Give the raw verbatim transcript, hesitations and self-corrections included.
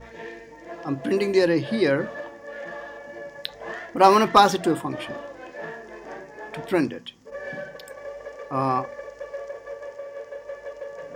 I'm printing the array here, but I want to pass it to a function to print it. Uh,